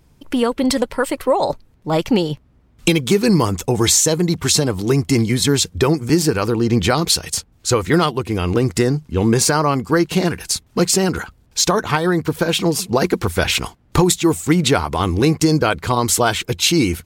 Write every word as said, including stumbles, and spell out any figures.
be open to the perfect role, like me. In a given month, over seventy percent of LinkedIn users don't visit other leading job sites. So if you're not looking on LinkedIn, you'll miss out on great candidates like Sandra. Start hiring professionals like a professional. Post your free job on linkedin dot com slash achieve